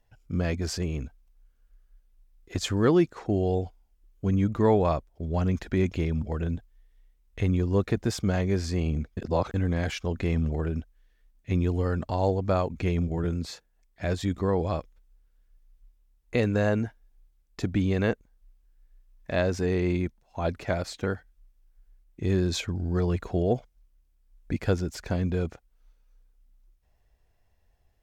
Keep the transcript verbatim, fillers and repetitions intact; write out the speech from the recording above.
magazine. It's really cool when you grow up wanting to be a game warden and you look at this magazine, Loch International Game Warden, and you learn all about game wardens as you grow up. And then to be in it as a podcaster is really cool because it's kind of